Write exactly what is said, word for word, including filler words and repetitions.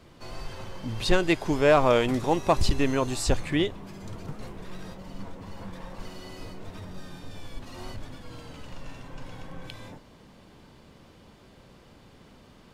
bien découvert euh, une grande partie des murs du circuit.